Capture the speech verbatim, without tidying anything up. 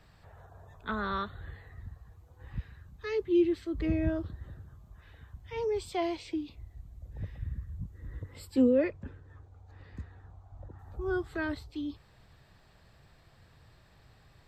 Aw. Hi, beautiful girl. Hi, Miss Sassy. Stuart. Hello, Frosty.